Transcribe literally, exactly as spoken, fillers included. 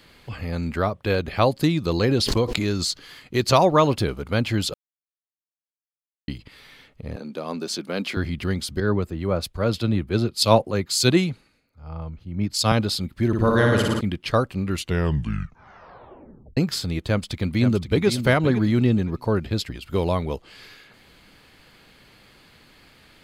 And Drop Dead Healthy. The latest book is It's All Relative, Adventures of And on this adventure, he drinks beer with the U S president. He visits Salt Lake City. Um, he meets scientists and computer programmers working to chart and understand the links, and he attempts to convene attempts the to biggest convene family the biggest reunion in recorded history. As we go along, we'll